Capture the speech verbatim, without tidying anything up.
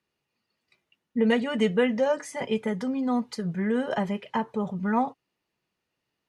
Le maillot des Bulldogs est à dominante bleue avec apports blancs.